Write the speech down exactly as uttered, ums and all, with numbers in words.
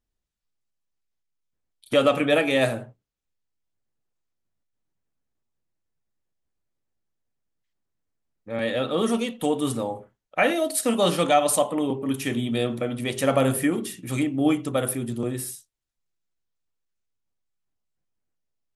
Que é o da Primeira Guerra. É, Eu eu não joguei todos, não. Aí outros que eu gosto- jogava só pelo, pelo tirinho mesmo, pra me divertir, era Battlefield. Joguei muito Battlefield dois.